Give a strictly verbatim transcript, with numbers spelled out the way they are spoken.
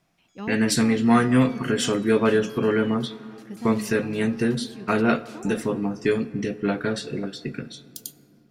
En ese mismo año resolvió varios problemas concernientes a la deformación de placas elásticas.